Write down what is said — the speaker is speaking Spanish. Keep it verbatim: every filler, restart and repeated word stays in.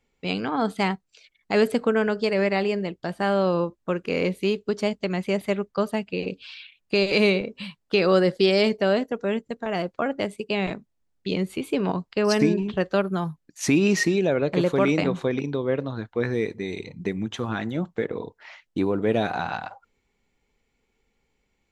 bien, ¿no? O sea, hay veces que uno no quiere ver a alguien del pasado porque decís, pucha, este me hacía hacer cosas que, que, que, o de fiesta o esto, pero este es para deporte, así que bienísimo, qué buen Sí, retorno sí, sí, la verdad que al fue lindo, deporte. fue lindo vernos después de, de, de muchos años, pero y volver a,